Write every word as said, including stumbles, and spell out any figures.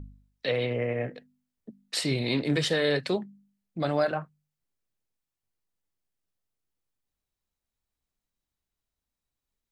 E, sì, in- invece tu, Manuela?